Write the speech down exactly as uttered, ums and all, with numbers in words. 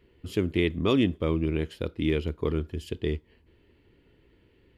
seventy-eight million pounds in the next thirty years, according to City.